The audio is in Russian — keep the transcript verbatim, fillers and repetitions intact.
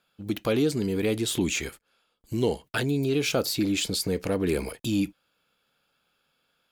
быть полезными в ряде случаев, но они не решат все личностные проблемы и